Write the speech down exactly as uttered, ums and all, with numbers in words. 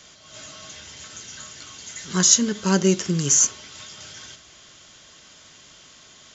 машина падает вниз